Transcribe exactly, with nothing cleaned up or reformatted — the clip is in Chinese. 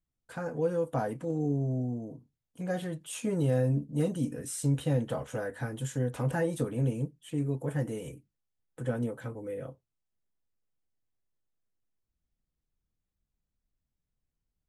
看，我有把一部应该是去年年底的新片找出来看，就是《唐探一九零零》，是一个国产电影，不知道你有看过没有？